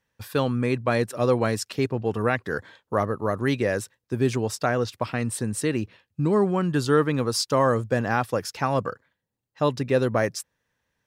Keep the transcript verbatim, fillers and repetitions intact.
a film made by its otherwise capable director, Robert Rodriguez, the visual stylist behind Sin City, nor one deserving of a star of Ben Affleck's caliber. Held together by its